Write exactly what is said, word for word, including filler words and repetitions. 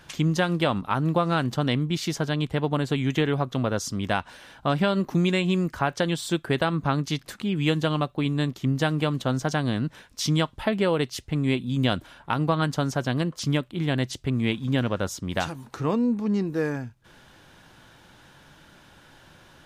김장겸, 안광한 전 엠비씨 사장이 대법원에서 유죄를 확정받았습니다. 어, 현 국민의힘 가짜뉴스 괴담 방지 특위위원장을 맡고 있는 김장겸 전 사장은 징역 팔 개월의 집행유예 이 년, 안광한 전 사장은 징역 일 년의 집행유예 이 년을 받았습니다. 참 그런 분인데